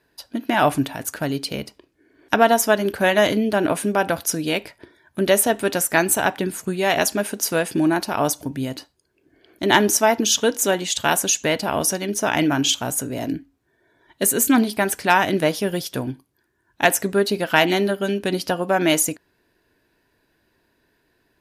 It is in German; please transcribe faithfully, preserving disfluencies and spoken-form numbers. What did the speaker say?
mit mehr Aufenthaltsqualität. Aber das war den KölnerInnen dann offenbar doch zu jeck und deshalb wird das Ganze ab dem Frühjahr erstmal für zwölf Monate ausprobiert. In einem zweiten Schritt soll die Straße später außerdem zur Einbahnstraße werden. Es ist noch nicht ganz klar, in welche Richtung. Als gebürtige Rheinländerin bin ich darüber mäßig